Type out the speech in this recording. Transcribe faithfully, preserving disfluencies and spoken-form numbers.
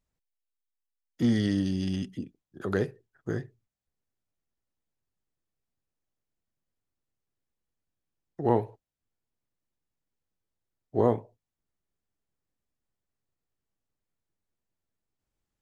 Y, y- ok, ok. Wow, wow.